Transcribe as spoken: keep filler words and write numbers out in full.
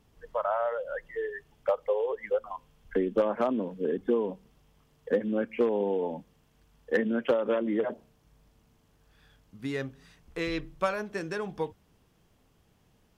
preparar, hay que juntar todo y bueno, seguir trabajando. De hecho, es nuestro es nuestra realidad. Bien, eh, para entender un poco